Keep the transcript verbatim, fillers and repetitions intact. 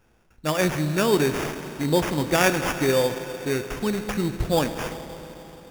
Now, as you notice, the emotional guidance scale, there are twenty-two points